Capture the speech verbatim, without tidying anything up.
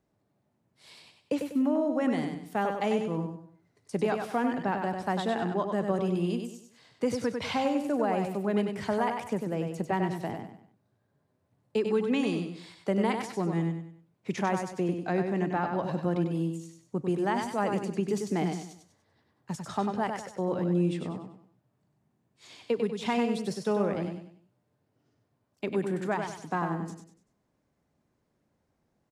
If more women felt able to be upfront about their pleasure and what their body needs, this would pave the way for women collectively to benefit. It would mean the next woman who tries to be open about what her body needs would be less likely to be dismissed as complex or unusual. It would change the story. It would redress the balance.